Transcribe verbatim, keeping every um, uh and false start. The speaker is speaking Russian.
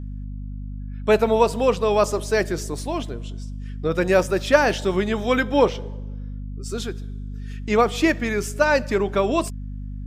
Поэтому, возможно, у вас обстоятельства сложные в жизни, но это не означает, что вы не в воле Божией. Вы слышите? И вообще перестаньте руководствоваться